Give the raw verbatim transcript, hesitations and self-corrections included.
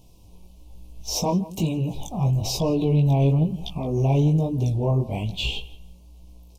Some tin and a soldering iron are lying on the workbench.